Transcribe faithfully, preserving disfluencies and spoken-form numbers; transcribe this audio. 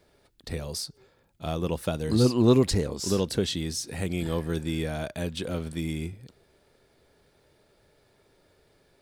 tails, uh, little feathers, little, little tails, little tushies hanging over the uh, edge of the